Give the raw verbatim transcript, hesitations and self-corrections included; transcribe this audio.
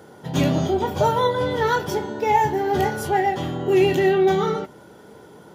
You will fall in love together, that's where we belong.